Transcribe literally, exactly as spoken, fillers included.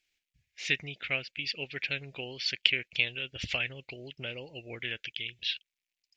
Sidney Crosby's overtime goal secured Canada the final gold medal awarded at the Games.